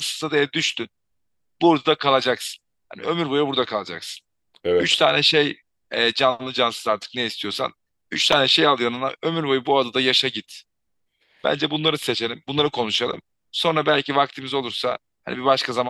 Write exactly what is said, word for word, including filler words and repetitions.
sıraya düştün. Burada kalacaksın. Hani ömür boyu burada kalacaksın. Üç Evet. tane şey e, canlı cansız artık ne istiyorsan. Üç tane şey al yanına. Ömür boyu bu adada yaşa git. Bence bunları seçelim. Bunları konuşalım. Sonra belki vaktimiz olursa hani bir başka zaman